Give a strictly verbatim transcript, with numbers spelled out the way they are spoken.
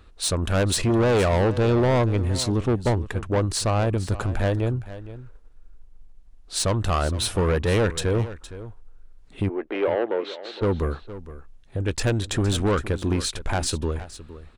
Sometimes he lay all day long in his little bunk at one side of the companion. Sometimes, for a day or two, he would be almost sober, and attend to his work at least passably.